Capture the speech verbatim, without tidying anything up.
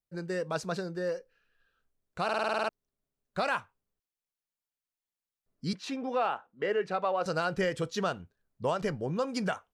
했는데 말씀하셨는데 가라 가라. 이 친구가 매를 잡아와서 나한테 줬지만 너한테 못 넘긴다.